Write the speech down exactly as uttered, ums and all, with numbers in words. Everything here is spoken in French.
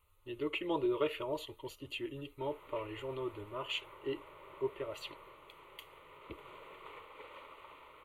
Les documents de référence sont constitués uniquement par les journaux de marche et opération.